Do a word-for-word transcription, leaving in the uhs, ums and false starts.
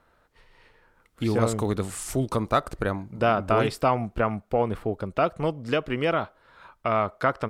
И Вся... у вас какой-то full контакт прям? Да, бой? То есть там прям полный full контакт. Ну, для примера, как там